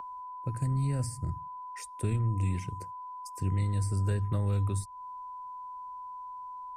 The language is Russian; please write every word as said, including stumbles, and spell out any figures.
Пока не ясно, что им движет: стремление создать новое государство